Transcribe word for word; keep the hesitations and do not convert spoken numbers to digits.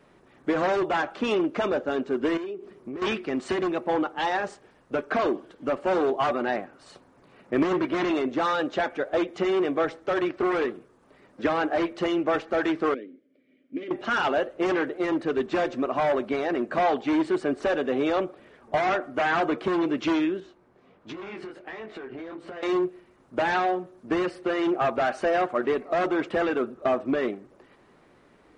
Behold, thy king cometh unto thee, meek, and sitting upon the ass, the colt, the foal of an ass. And then beginning in John chapter eighteen and verse thirty-three. John eighteen, verse thirty-three. Then Pilate entered into the judgment hall again, and called Jesus, and said unto him, Art thou the King of the Jews? Jesus answered him, saying, Thou this thing of thyself, or did others tell it of, of me?